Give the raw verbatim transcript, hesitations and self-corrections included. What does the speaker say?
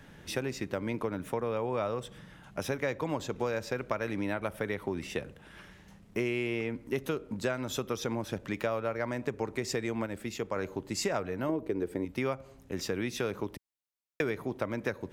Y también con el Foro de Abogados acerca de cómo se puede hacer para eliminar la feria judicial. Eh, esto ya nosotros hemos explicado largamente por qué sería un beneficio para el justiciable, ¿no? Que en definitiva el servicio de justicia debe justamente a justicia